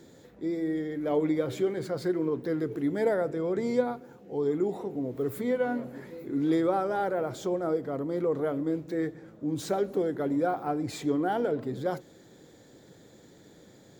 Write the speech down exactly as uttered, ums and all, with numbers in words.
Eh, la obligación es hacer un hotel de primera categoría o de lujo, como prefieran. Le va a dar a la zona de Carmelo realmente un salto de calidad adicional al que ya